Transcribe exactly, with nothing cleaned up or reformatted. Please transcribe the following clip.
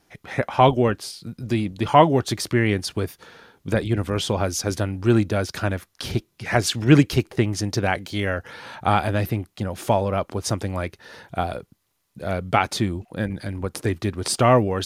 Hogwarts, the the Hogwarts experience with that Universal has has done really does kind of kick has really kicked things into that gear, uh, and I think you know followed up with something like uh, uh, Batuu and and what they did with Star Wars.